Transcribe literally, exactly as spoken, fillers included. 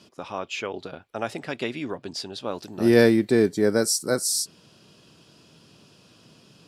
the hard shoulder. And I think I gave you Robinson as well, didn't I? Yeah, you did. Yeah, that's that's